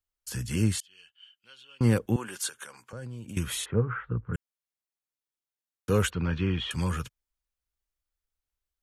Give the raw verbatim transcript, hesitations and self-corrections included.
Действия, название улицы, компании и все, что происходит. То, что, надеюсь, может